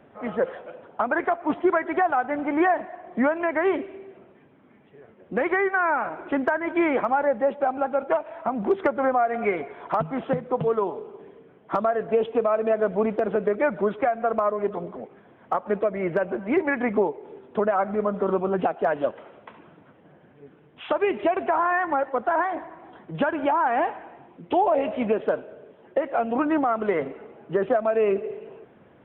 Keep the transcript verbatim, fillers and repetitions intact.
America पुष्टि बैठी क्या लादेन के लिए? यूएन में गई नहीं गई ना, चिंता नहीं की। हमारे देश पे हमला करते हम घुस कर तुम्हें मारेंगे। हाफिज सईद को बोलो हमारे देश के बारे में अगर बुरी तरह से देखे घुस के अंदर मारोगे तुमको। आपने तो अभी इजाजत दी मिलिट्री को, थोड़े आग भी बंद कर दो, बोले जाके आ जाओ। सभी जड़ कहाँ है मैं पता है? जड़ यहाँ है। दो है चीजें सर, एक अंदरूनी मामले जैसे हमारे